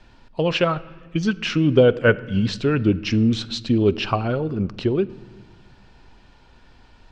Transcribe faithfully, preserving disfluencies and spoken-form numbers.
Alyosha, is it true that at Easter the Jews steal a child and kill it?